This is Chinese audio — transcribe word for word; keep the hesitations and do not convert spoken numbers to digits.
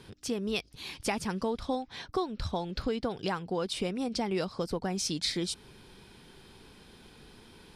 见面，加强沟通，共同推动两国全面战略合作关系持续